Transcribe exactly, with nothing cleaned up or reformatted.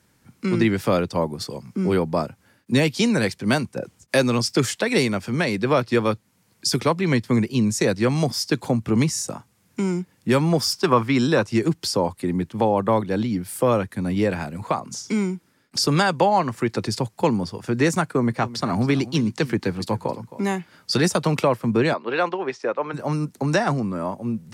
mm. och driver företag och så mm. och jobbar. När jag gick in i det här experimentet, en av de största grejerna för mig, det var att jag var, såklart blir man ju tvungen att inse att jag måste kompromissa. Mm. Jag måste vara villig att ge upp saker i mitt vardagliga liv för att kunna ge det här en chans. Mm. Så med barn och flytta till Stockholm och så, för det snackade hon med kapsarna, hon ville inte flytta från Stockholm. Nej. Så det satt hon klart från början. Och redan då visste jag att om, om, om det är hon och jag, om